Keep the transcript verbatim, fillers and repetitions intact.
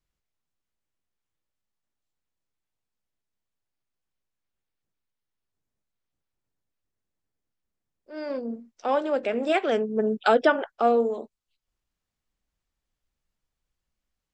Ừ. Ồ, nhưng mà cảm giác là mình ở trong, ừ,